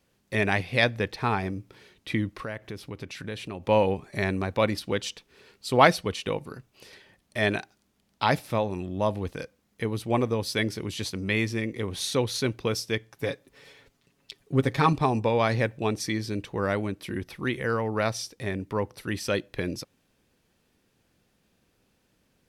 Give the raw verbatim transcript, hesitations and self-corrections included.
and I had the time to practice with a traditional bow, and my buddy switched, so I switched over, and I fell in love with it. It was one of those things that was just amazing. It was so simplistic that with a compound bow, I had one season to where I went through three arrow rests and broke three sight pins.